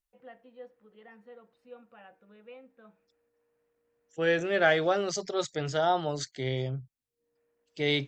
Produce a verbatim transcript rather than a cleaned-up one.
platillos pudieran ser opción para tu evento? Pues mira, igual nosotros pensábamos que, que